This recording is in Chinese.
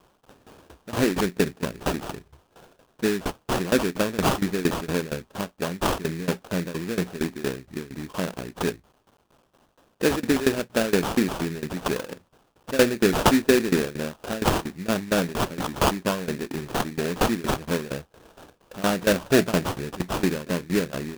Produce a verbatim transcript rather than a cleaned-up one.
然后他也就见不下去事情。所以警察局当下去这的时候呢，他完全没有看到任何一个人有罹患癌症。但是就是他待了四十年之久，在那个吃这的人呢，开始慢慢的开始西方人的饮食模式的时候呢，他在后半期是治疗到越来越